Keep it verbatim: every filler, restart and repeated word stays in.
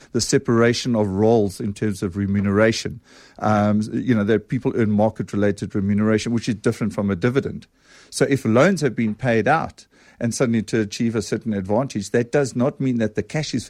the separation of roles in terms of remuneration. Um, you know, that people earn market-related remuneration, which is different from a dividend. So if loans have been paid out and suddenly to achieve a certain advantage, that does not mean that the cash is